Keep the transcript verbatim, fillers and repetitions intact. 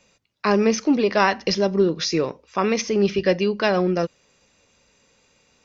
El més complicat és la producció, fa més significatiu cada un dels passos.